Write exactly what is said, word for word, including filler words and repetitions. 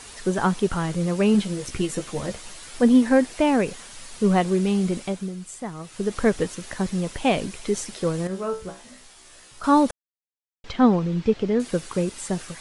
was occupied in arranging this piece of wood, when he heard Faria, who had remained in Edmund's cell for the purpose of cutting a peg to secure their rope ladder, called in a tone indicative of great suffering.